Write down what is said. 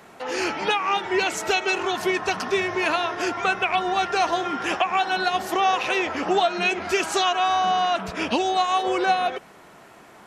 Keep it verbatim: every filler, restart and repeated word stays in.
نعم يستمر في تقديمها من عودهم على الأفراح والانتصارات هو أولى.